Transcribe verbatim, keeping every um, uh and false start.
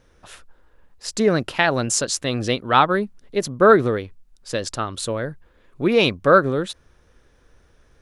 "Stealing cattle and such things ain't robbery. It's burglary," says Tom Sawyer. "We ain't burglars."